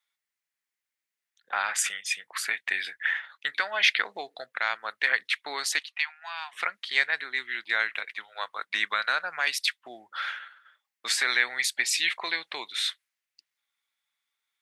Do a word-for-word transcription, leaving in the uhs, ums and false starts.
Ah, sim, sim, com certeza. Então acho que eu vou comprar, mano. Tem- tipo, eu sei que tem uma franquia, né, de livro diário da- de uma ba- de banana, mas tipo, você lê um específico ou leu todos?